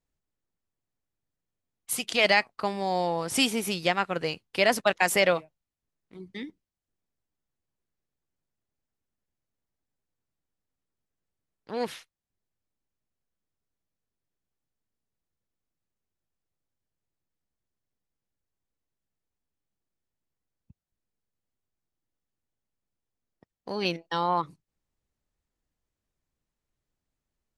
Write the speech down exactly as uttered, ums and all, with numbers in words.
Sí que era como, sí, sí, sí, ya me acordé, que era súper casero. Ujú. Uf, uy, no.